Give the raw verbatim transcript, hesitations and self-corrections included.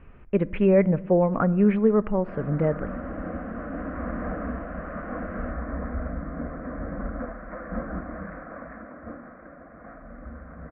It appeared in a form unusually repulsive and deadly.